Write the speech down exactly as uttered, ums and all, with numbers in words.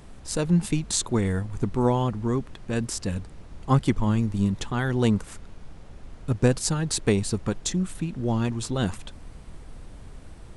seven feet square with a broad roped bedstead occupying the entire length. A bedside space of but two feet wide was left.